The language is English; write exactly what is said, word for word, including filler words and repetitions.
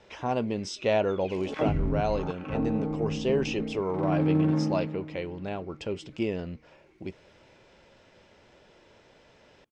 kind of been scattered, although he's trying to rally them. And then the Corsair ships are arriving, and it's like, okay, well, now we're toast again. We